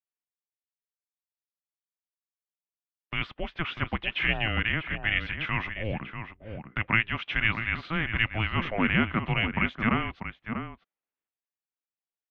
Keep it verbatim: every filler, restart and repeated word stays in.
Ты спустишься по течению рек и пересечешь горы. Ты пройдешь через леса и переплывешь моря, которые простираются